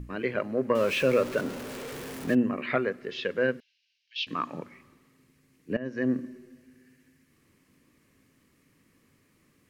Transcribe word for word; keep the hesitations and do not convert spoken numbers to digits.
عليها مباشرة من مرحلة الشباب مش معقول. لازم